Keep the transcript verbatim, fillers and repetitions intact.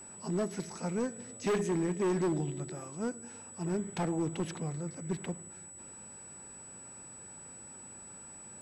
Андан сырткары жер жерлерде элдин колунда дагы, анан торговый точкаларда да бир топ